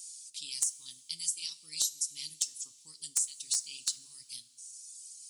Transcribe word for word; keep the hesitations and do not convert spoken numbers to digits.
P S one and as the operations manager for Portland Center Stage in Oregon.